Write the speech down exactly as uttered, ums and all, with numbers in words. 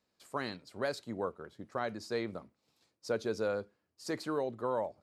friends, rescue workers who tried to save them, such as a six-year-old girl